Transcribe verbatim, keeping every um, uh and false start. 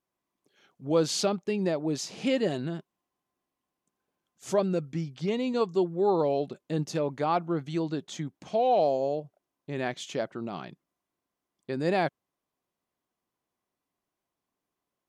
was something that was hidden from the beginning of the world until God revealed it to Paul in Acts chapter nine. And then after